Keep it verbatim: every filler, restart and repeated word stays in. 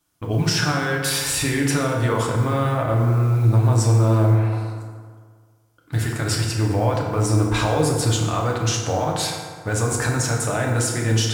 Umschaltfilter, wie auch immer, ähm, nochmal so eine, mir fehlt gerade das richtige Wort, aber so eine Pause zwischen Arbeit und Sport, weil sonst kann es halt sein, dass wir den